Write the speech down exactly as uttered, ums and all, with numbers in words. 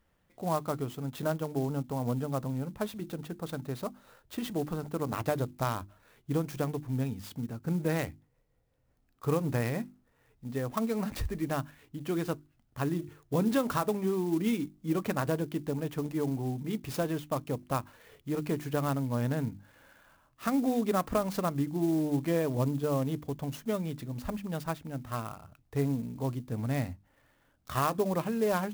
공학과 교수는 지난 정부 오 년 동안 원전 가동률은 팔십이 점 칠 퍼센트에서 칠십오 퍼센트로 낮아졌다. 이런 주장도 분명히 있습니다. 근데 그런데 이제 환경단체들이나 이쪽에서 달리 원전 가동률이 이렇게 낮아졌기 때문에 전기요금이 비싸질 수밖에 없다. 이렇게 주장하는 거에는 한국이나 프랑스나 미국의 원전이 보통 수명이 지금 삼십 년, 사십 년 다 된 거기 때문에 가동을 할래야 할